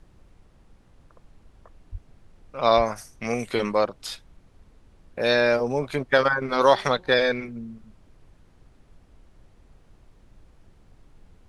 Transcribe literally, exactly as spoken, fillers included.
اه ممكن برضه. آه وممكن كمان نروح مكان.